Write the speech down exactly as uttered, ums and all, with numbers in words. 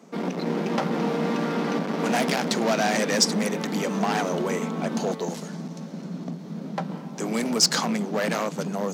When I got to what I had estimated to be a mile away, I pulled over. The wind was coming right out of the north.